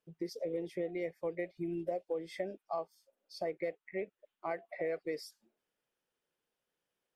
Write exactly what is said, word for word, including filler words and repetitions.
This eventually afforded him the position of psychiatric art therapist.